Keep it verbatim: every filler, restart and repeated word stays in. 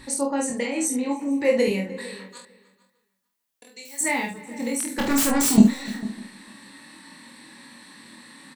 gastou quase dez mil com um pedreiro. Eu dei reserva, porque daí você fica pensando assim,